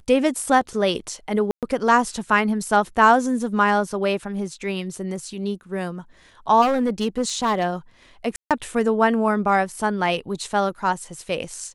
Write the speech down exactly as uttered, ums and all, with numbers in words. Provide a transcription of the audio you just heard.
David slept late and awoke at last to find himself thousands of miles away from his dreams in this unique room, all in the deepest shadow, except for the one warm bar of sunlight which fell across his face.